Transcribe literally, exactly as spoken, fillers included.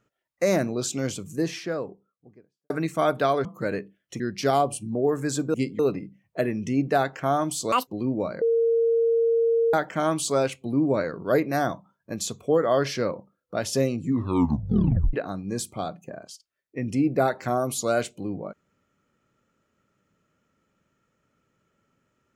And listeners of this show will get a seventy-five dollars credit to your job's more visibility at Indeed.com slash Blue Wire. Indeed.com slash Blue Wire right now and support our show by saying you heard it on this podcast. Indeed.com slash Blue Wire.